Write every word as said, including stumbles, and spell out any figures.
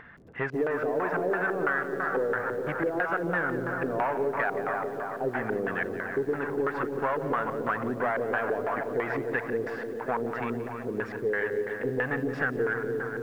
His is always up to the first. Keep it as a noon, all work out. Within the course of twelve months, my new bride and I walked through crazy sickness, quarantine, and miscarriage. And then in December,